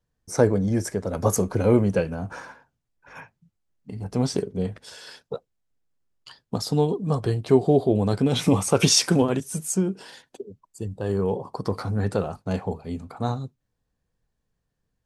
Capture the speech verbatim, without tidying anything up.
最後に湯つけたら罰を食らうみたいな、やってましたよね。まあ、その、まあ、勉強方法もなくなるのは寂しくもありつつ、全体を、ことを考えたらない方がいいのかな